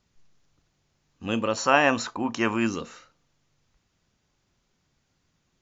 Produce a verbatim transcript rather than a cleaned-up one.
мы бросаем скуке вызов